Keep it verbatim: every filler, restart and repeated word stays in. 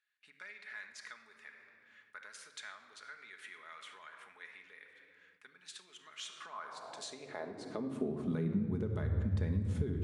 He bade Hans come with him, but as the town was only a few hours' ride from where he lived, the minister was much surprised to see Hans come forth laden with a bag containing food.